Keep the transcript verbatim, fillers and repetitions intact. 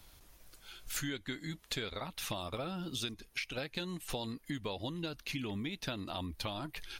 Für geübte Radfahrer sind Strecken von über hundert Kilometern am Tag